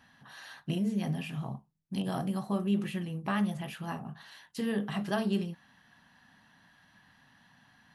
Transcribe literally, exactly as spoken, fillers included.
零几年的时候，那个那个货币不是零八年才出来嘛，就是还不到一零。